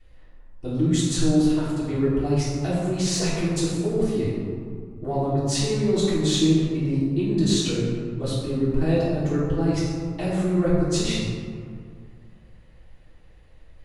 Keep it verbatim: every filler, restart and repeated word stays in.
The loose tools have to be replaced every second to fourth year, while the materials consumed in the industry must be repaired and replaced every repetition.